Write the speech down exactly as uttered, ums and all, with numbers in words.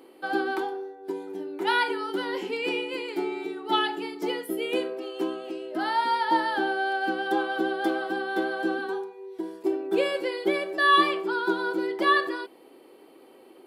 I'm right over here, why can't you see me? Oh, I'm giving it my all, but I'm not.